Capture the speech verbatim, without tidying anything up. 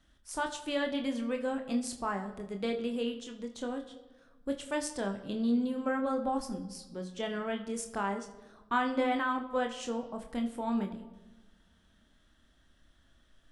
Such fear did his rigor inspire that the deadly hate of the church, which festered in innumerable bosoms, was generally disguised under an outward show of conformity.